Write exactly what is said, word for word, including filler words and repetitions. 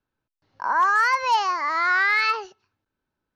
Ave